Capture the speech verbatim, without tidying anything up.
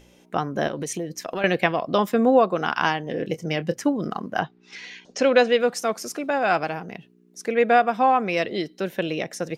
och beslutsfattande, vad det nu kan vara. De förmågorna är nu lite mer betonande. Tror du att vi vuxna också skulle behöva öva det här mer? Skulle vi behöva ha mer ytor för lek så att vi